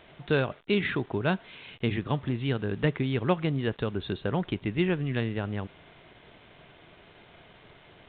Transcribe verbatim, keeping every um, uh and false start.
et chocolat. Et j'ai grand plaisir d'accueillir l'organisateur de ce salon qui était déjà venu l'année dernière.